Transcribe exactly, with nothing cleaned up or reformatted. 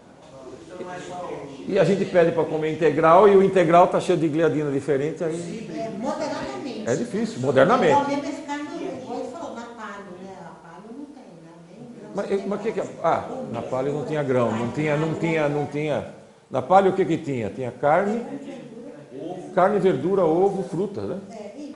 E a gente pede para comer integral e o integral está cheio de gliadina diferente. Aí... É, modernamente. É difícil, modernamente. Realmente esse carne, igual você falou, na palha, né? A palha não tem, né? Mas, mas o que que é? Ah, na palha não tinha grão, não tinha, não tinha, não tinha. Na palha o que que tinha? Tinha carne, carne, verdura, ovo, fruta, né?